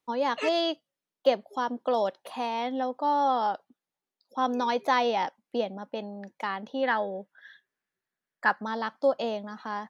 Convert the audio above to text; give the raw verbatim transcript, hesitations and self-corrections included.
อ๋อ อยากให้เก็บความโกรธแค้น แล้วก็ความน้อยใจอะ เปลี่ยนมาเป็นการที่เรา กลับมารักตัวเองนะคะ